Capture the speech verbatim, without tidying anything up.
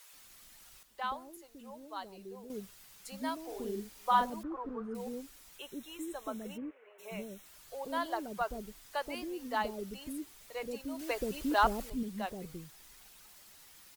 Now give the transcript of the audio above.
Down syndrome ਵਾਲੇ ਲੋਕ ਜਿਨ੍ਹਾਂ ਕੋਲ ਵਾਧੂ ਕ੍ਰੋਮੋਸੋਮ ਇੱਕੀ ਸਮੱਗਰੀ ਹੁੰਦੀ ਹੈ, ਉਹਨਾਂ ਲਗਭਗ ਕਦੇ ਵੀ ਡਾਇਬੀਟੀਜ਼ ਰੈਟੀਨੋਪੈਥੀ ਪ੍ਰਾਪਤ ਨਹੀਂ ਕਰਦੇ।